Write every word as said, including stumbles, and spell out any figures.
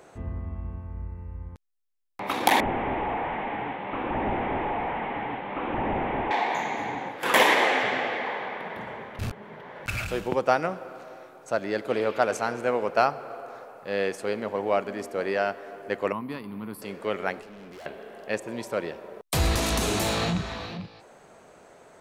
Soy bogotano, salí del Colegio Calasanz de Bogotá, eh, soy el mejor jugador de la historia de Colombia y número cinco del ranking mundial. Esta es mi historia.